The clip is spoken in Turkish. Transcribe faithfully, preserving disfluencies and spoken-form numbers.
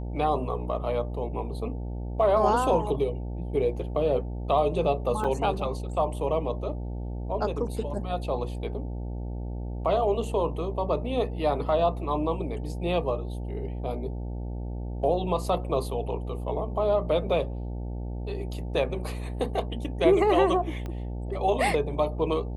Ne anlamı var hayatta olmamızın? Bayağı onu Wow! sorguluyorum bir süredir. Bayağı daha önce de hatta sormaya Maşallah. çalıştım, tam soramadı. Oğlum dedim Akıl bir küpü. sormaya çalış dedim. Bayağı onu sordu. Baba niye yani hayatın anlamı ne? Biz niye varız diyor. Yani olmasak nasıl olurdu falan. Bayağı ben de e, kitlendim. Kitlendim kaldım. Ya oğlum dedim bak bunu